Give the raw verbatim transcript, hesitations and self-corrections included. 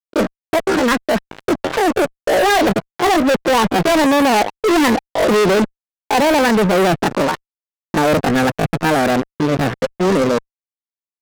Siellä menee ihan hyvin. Relevantissa yhdessä kuva. Mä yritän olla tässä talouden lisäksi yliluun.